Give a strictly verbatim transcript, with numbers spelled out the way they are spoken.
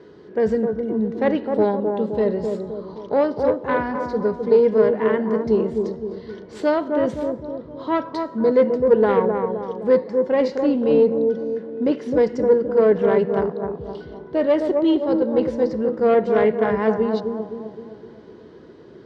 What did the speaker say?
present in ferric form to ferrous, also adds to the flavor and the taste. Serve this hot millet pulao with freshly made mixed vegetable curd raita. The recipe for the mixed vegetable curd raita has been